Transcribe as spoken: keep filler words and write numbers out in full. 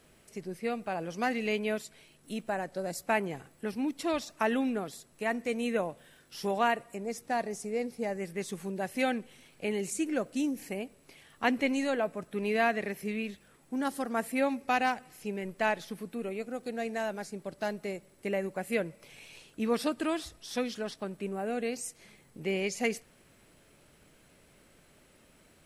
institución para los madrileños y para toda España. Los muchos alumnos que han tenido su hogar en esta residencia desde su fundación en el siglo quince han tenido la oportunidad de recibir una formación para cimentar su futuro. Yo creo que no hay nada más importante que la educación. Y vosotros sois los continuadores de esa historia.